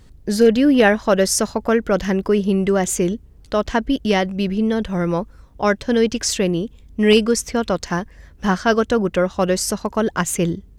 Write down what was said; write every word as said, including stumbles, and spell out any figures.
যদিও ইয়াৰ সদস্যসকল প্ৰধানকৈ হিন্দু আছিল, তথাপি ইয়াত বিভিন্ন ধৰ্ম, অৰ্থনৈতিক শ্ৰেণী, নৃগোষ্ঠীয় তথা ভাষাগত গোটৰ সদস্যসকল আছিল।